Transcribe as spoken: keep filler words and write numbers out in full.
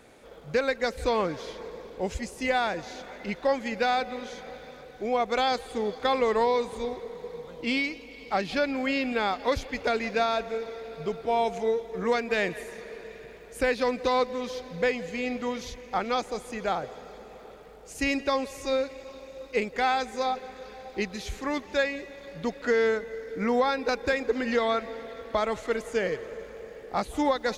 Delegações, oficiais e convidados, um abraço caloroso e a genuína hospitalidade do povo luandense. Sejam todos bem-vindos à nossa cidade. Sintam-se em casa e desfrutem do que Luanda tem de melhor para oferecer. A sua gastronomia